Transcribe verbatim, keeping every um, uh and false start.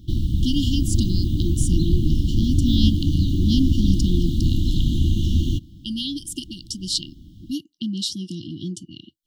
Get a head start on summer with Peloton and one Peloton dot com. And now let's get back to the show. What initially got you into that?